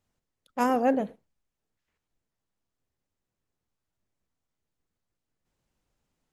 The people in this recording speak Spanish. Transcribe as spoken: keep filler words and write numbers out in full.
Ah, vale.